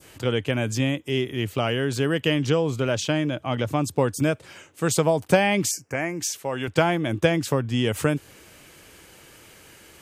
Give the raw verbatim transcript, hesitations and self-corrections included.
entre le Canadien et les Flyers. Eric Angels de la chaîne anglophone Sportsnet. First of all, thanks. Thanks for your time and thanks for the uh, friend.